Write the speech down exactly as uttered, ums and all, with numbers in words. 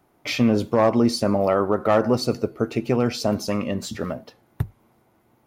Function is broadly similar regardless of the particular sensing instrument.